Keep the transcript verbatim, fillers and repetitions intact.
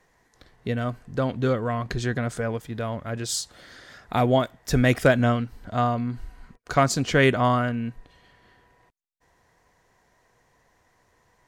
You know, don't do it wrong because you're going to fail if you don't. I just, I want to make that known. Um, concentrate on